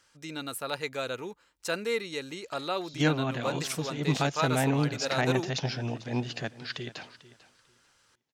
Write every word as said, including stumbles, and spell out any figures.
ಅಲಾವುದ್ದೀನನ ಸಲಹೆಗಾರರು ಚಂದೇರಿಯಲ್ಲಿ ಅಲಾವುದ್ದೀನನನ್ನು ಬಂಧಿಸುವಂತೆ ಶಿಫಾರಸು ಮಾಡಿದರಾದರೂ